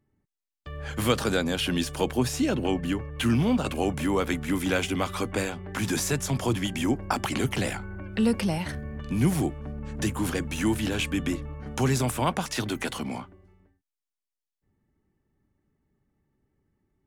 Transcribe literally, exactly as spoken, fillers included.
Votre dernière chemise propre aussi a droit au bio. Tout le monde a droit au bio avec Bio Village de Marque Repère. Plus de sept cents produits bio à prix Leclerc. Leclerc. Nouveau. Découvrez Bio Village Bébé. Pour les enfants à partir de quatre mois.